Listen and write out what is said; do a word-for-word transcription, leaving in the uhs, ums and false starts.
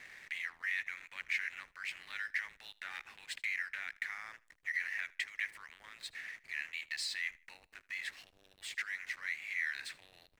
be a random bunch of numbers and letter jumble dot hostgator dot com. You're going to have two different ones. You're going to need to save both of these whole strings right here, this whole